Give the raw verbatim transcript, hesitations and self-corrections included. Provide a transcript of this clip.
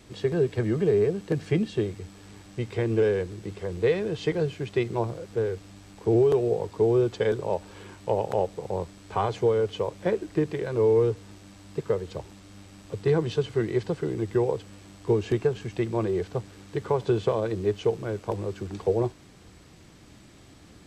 Sikkerhed kan vi jo ikke lave. Den findes ikke. Vi kan, øh, vi kan lave sikkerhedssystemer, øh, kodeord og kodetal og, og, og, og passwords og alt det der noget, det gør vi så. Og det har vi så selvfølgelig efterfølgende gjort, gået sikkerhedssystemerne efter. Det kostede så en netsum af et par hundrede tusind kroner.